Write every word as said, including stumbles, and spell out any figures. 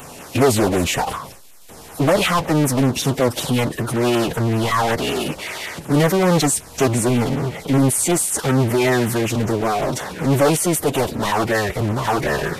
Here's your wind shot. What happens when people can't agree on reality? When everyone just digs in and insists on their version of the world, and voices that get louder and louder